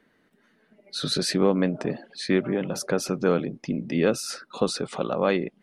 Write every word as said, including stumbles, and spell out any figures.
Sucesivamente, sirvió en las casas de Valentín Díaz, Josefa Lavalle.